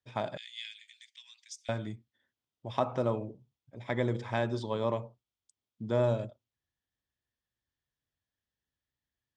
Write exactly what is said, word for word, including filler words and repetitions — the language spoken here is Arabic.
حقيقية لإنِّك طبعًا تستاهلي، وحتى لو الحاجة اللي بتحققيها دي صغيّرة، ده